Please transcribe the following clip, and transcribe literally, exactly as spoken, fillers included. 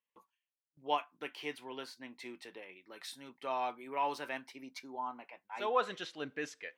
what the kids were listening to today. Like Snoop Dogg, you would always have M T V two on like at night. So it wasn't just Limp Bizkit.